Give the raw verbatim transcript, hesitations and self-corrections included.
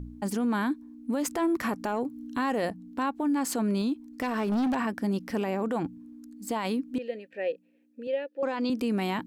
हाजोमा western घाटआव आरो पापनासमनि गाहायनि बाहागोनि खोलायाव दं, जाय बिलोनिफ्राय मीरापरानी दैमाया